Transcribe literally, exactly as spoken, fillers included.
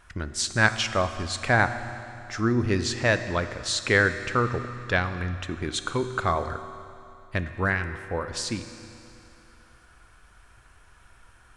and snatched off his cap, drew his head like a scared turtle down into his coat collar, and ran for a seat.